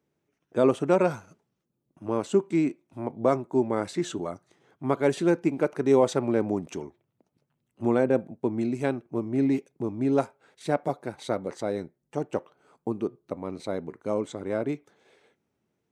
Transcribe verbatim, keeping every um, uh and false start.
Kalau saudara memasuki bangku mahasiswa, maka di sini tingkat kedewasaan mulai muncul. Mulai ada pemilihan, memilih, memilah siapakah sahabat saya yang cocok untuk teman saya bergaul sehari-hari.